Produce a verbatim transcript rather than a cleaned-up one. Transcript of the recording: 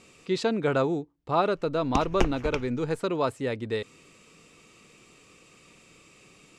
ಕಿಶನ್ಗಢವು ಭಾರತದ ಮಾರ್ಬಲ್ ನಗರವೆಂದು ಹೆಸರುವಾಸಿಯಾಗಿದೆ.